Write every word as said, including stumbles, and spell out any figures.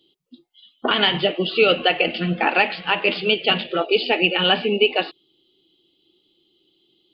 En execució d'aquests encàrrecs, aquests mitjans propis seguiran les indicacions